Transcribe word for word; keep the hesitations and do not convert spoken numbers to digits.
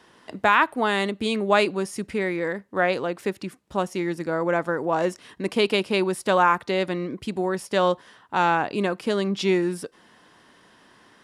back when being white was superior, right? Like fifty plus years ago or whatever it was, and the K K K was still active and people were still, uh, you know, killing Jews.